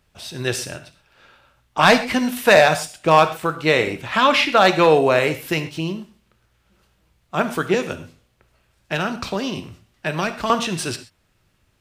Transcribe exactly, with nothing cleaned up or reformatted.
in this sense. I confessed, God forgave. How should I go away thinking, I'm forgiven and I'm clean and my conscience is